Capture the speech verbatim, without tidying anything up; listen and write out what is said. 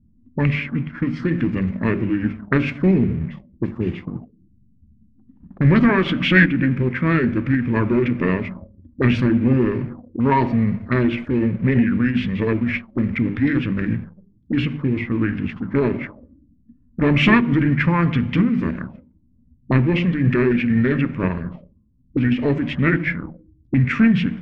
One should think of them, I believe, as forms of falsehood. And whether I succeeded in portraying the people I wrote about as they were, rather than as for many reasons I wished them to appear to me, is of course for readers to judge. But I'm certain that in trying to do that, I wasn't engaged in an enterprise that is of its nature intrinsic